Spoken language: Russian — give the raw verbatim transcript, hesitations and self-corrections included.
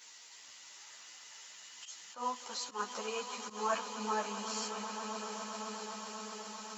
что посмотреть в мармарисе